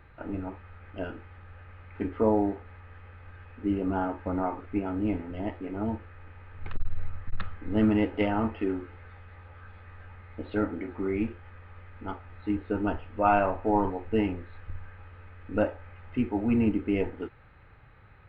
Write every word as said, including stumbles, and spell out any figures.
you know, uh, control the amount of pornography on the internet, you know, limit it down to a certain degree, not see so much vile, horrible things. But people, we need to be able to